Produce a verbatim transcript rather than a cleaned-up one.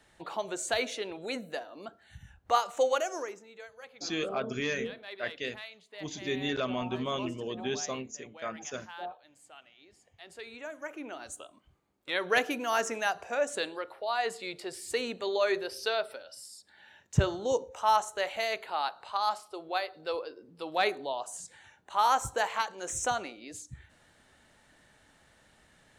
conversation with them, but for whatever reason you don't recognize. Monsieur Adrien Taquet, pour soutenir l'amendement numéro deux cent cinquante-cinq. And so you don't recognize them. You know, recognizing that person requires you to see below the surface, to look past the haircut, past the weight, the, the weight loss, past the hat and the sunnies.